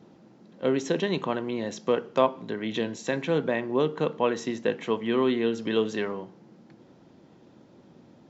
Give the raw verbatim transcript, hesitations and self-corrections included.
A resurgent economy has spurred talk the region's central bank will curb policies that drove Euro yields below zero